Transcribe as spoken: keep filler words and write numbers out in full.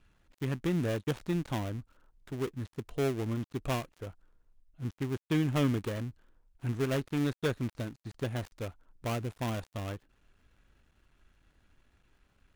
She had been there just in time to witness the poor woman's departure, and she was soon home again and relating the circumstances to Hester by the fireside.